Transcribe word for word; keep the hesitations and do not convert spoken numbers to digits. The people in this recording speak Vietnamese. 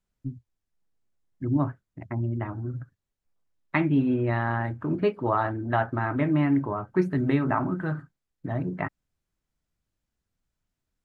Đúng rồi, anh ấy đóng. Anh thì à, cũng thích của đợt mà Batman của Christian Bale đóng nữa cơ. Đấy cả